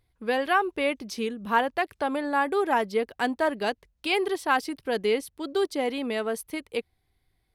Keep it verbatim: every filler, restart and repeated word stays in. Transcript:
वेलरामपेट झील भारतक तमिलनाडु राज्यक अन्तर्गत केन्द्र शासित प्रदेश पुदुचेरीमे अवस्थित एक